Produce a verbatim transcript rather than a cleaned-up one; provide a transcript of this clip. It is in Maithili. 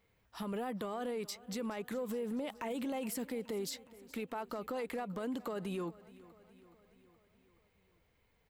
हमरा डर अछि जे माइक्रोवेव में आगि लागि सकैत अछि। कृपा क क एकरा बंद क दियौ।